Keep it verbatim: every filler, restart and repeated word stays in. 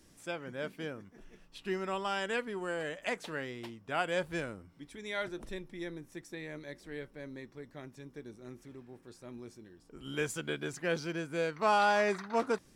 seven F M. Streaming online everywhere at x ray dot f m. Between the hours of ten p.m. and six a.m., X-Ray F M may play content that is unsuitable for some listeners. Listener discussion is advised. Welcome.